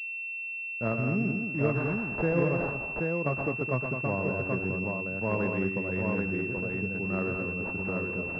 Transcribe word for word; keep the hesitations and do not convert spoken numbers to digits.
Ja mm, jos seuraat kaksituhattakaksikymmentä vaaleja, vaaliviikolla, vaaliviikolla, kun näytetään,